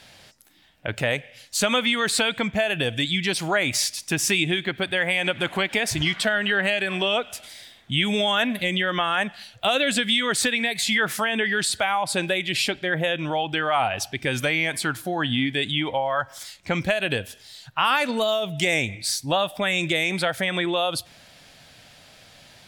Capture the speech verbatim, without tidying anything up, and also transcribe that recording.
Okay? Some of you are so competitive that you just raced to see who could put their hand up the quickest, and you turned your head and looked. You won in your mind. Others of you are sitting next to your friend or your spouse, and they just shook their head and rolled their eyes because they answered for you that you are competitive. I love games, love playing games. Our family loves